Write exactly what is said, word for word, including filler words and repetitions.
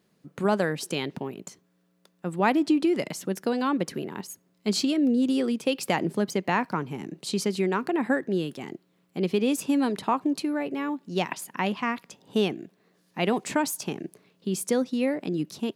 brother standpoint of why did you do this? What's going on between us? And she immediately takes that and flips it back on him. She says, you're not going to hurt me again. And if it is him I'm talking to right now, yes, I hacked him. I don't trust him. He's still here and you can't